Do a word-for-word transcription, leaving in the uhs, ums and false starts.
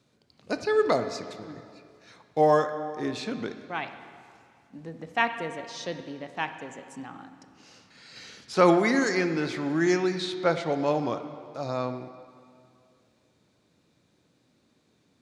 That's everybody's experience. Or it should be. Right. The, the fact is it should be. The fact is it's not. So we're in this really special moment. Um,